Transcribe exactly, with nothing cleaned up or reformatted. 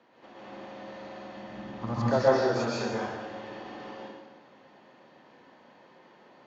Расскажи про себя.